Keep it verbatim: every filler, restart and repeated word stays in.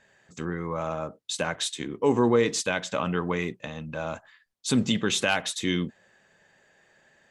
through uh, stacks to overweight, stacks to underweight, and uh, some deeper stacks to